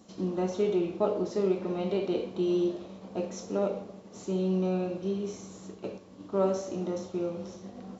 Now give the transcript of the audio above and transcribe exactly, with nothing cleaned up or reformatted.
industry. The report also recommended that they exploit synergies across industries.